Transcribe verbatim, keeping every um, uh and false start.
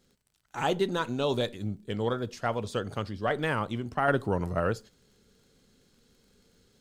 I did not know that in, in order to travel to certain countries right now, even prior to coronavirus,